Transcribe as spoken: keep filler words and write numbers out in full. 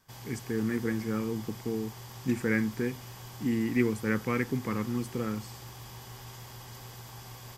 este, una diferencia un poco diferente. Y digo, estaría padre comparar nuestras